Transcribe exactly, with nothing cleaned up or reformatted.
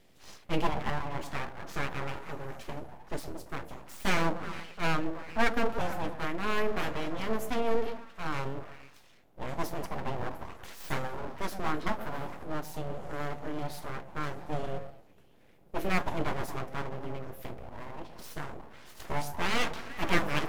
and getting our own staff outside our network to pursue this project. So, um, welcome, please leave by nine by the newsstand. Um, yeah, this one's going to be real quick. So, this one, hopefully, we'll see uh, a new start by the, if not the end of this month, by the beginning of February. So, there's that. I got my